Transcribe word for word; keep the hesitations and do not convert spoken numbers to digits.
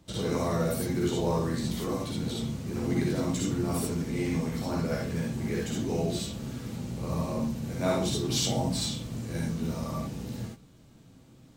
played hard. I think there's a lot of reasons for optimism. You know, we get down two to nothing in the game and we climb back in. We get two goals, um, and that was the response. And uh,